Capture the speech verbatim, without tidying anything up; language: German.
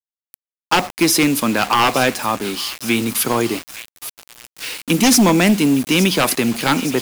Abgesehen von der Arbeit habe ich wenig Freude. In diesem Moment, in dem ich auf dem Krankenbett